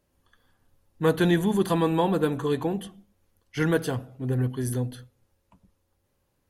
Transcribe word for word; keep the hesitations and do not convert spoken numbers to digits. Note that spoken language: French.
Maintenez-vous votre amendement, madame Corey-Conte ? Je le maintiens, madame la présidente.